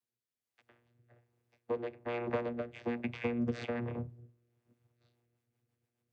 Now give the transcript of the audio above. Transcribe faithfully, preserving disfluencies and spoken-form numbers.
Public name that eventually became the surname.